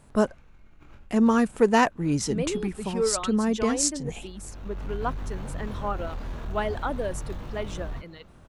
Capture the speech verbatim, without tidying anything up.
But am I for that reason Many to be false to my destiny? Many of the Hurons joined in the feast with reluctance and horror, while others took pleasure in it.